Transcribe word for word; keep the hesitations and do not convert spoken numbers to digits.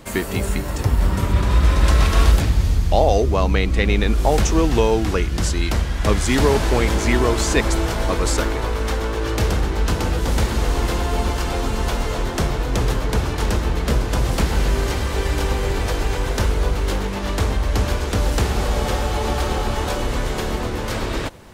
fifty feet. All while maintaining an ultra-low latency of zero point zero six of a second.